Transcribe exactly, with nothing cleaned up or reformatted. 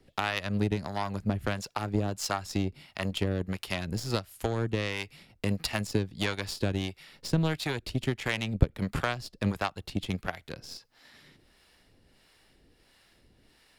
I am leading along with my friends Aviad Sassi and Jared McCann. This is a four-day intensive yoga study, similar to a teacher training, but compressed and without the teaching practice.